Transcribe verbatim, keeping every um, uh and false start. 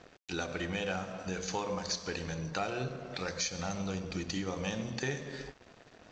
La primera de forma experimental, reaccionando intuitivamente